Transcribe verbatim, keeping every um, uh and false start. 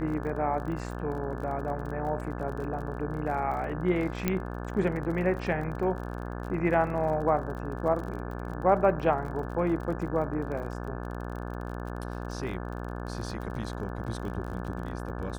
verrà visto da, da un neofita dell'anno duemiladieci, scusami duemilacento, ti diranno guardati, guarda, guarda Django, poi, poi ti guardi il resto. Sì, sì, sì, capisco, capisco il tuo punto di vista, però